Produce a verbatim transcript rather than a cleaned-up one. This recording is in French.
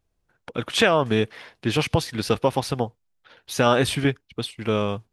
Elle coûte cher, hein, mais les gens, je pense qu'ils le savent pas forcément. C'est un S U V. Je sais pas si tu l'as.